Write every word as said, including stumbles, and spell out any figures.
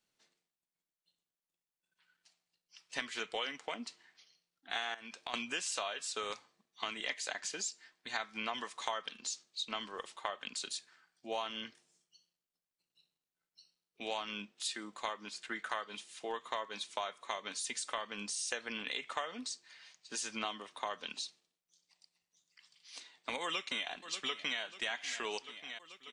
temperature at the boiling point. And on this side, so on the x-axis, we have the number of carbons. So number of carbons. It's one, one, two carbons, three carbons, four carbons, five carbons, six carbons, seven and eight carbons. So this is the number of carbons. And what we're looking at we're is looking we're looking at, at the actual